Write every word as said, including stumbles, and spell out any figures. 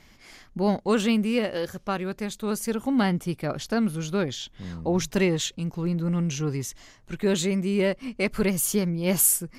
Bom, hoje em dia, repare, eu até estou a ser romântica. Estamos os dois, hum. ou os três, incluindo o Nuno Judice, porque hoje em dia é por S M S